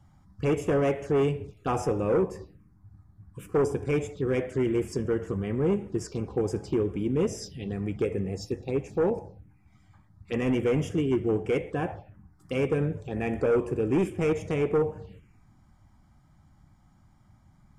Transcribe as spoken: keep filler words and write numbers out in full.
Page directory does a load. Of course, the page directory lives in virtual memory. This can cause a T O B miss, and then we get a nested page fault. And then eventually it will get that datum and then go to the leaf page table.